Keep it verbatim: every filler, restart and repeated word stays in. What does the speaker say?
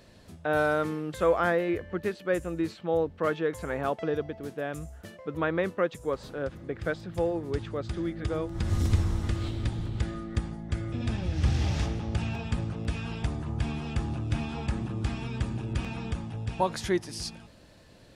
Um, so I participate on these small projects and I help a little bit with them. But my main project was a big festival, which was two weeks ago. Bug Street is